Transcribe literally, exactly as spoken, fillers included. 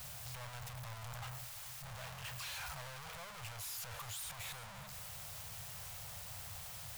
planety Pandora. Ale je pravda, že z tých